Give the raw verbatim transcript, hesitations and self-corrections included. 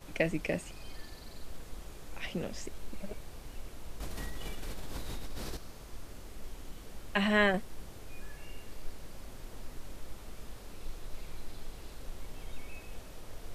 Casi, casi. Ay, no sé. Ajá.